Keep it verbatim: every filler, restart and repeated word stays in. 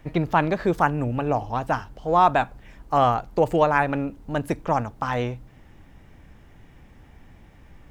กินฟันก็คือฟันหนูมันหลอจ้ะเพราะว่าแบบเอ่อตัวฟลูออไรด์มันมันสึกกร่อนออกไป